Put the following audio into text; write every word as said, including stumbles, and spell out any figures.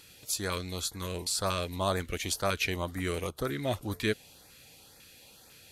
odnosno sa malim pročistačima biorotorima u tijeku